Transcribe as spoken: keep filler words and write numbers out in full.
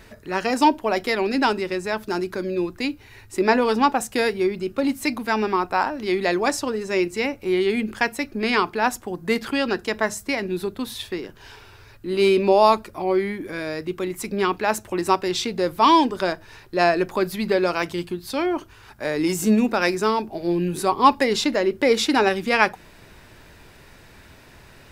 La raison pour laquelle on est dans des réserves, dans des communautés, c'est malheureusement parce qu'il y a eu des politiques gouvernementales, il y a eu la loi sur les Indiens et il y a eu une pratique mise en place pour détruire notre capacité à nous autosuffire. Les Mohawks ont eu euh, des politiques mises en place pour les empêcher de vendre la, le produit de leur agriculture. Euh, les Inuits, par exemple, on nous a empêchés d'aller pêcher dans la rivière à